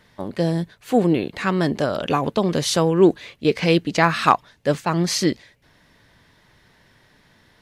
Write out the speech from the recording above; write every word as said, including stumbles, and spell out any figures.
跟妇女他们的劳动的收入也可以比较好的方式。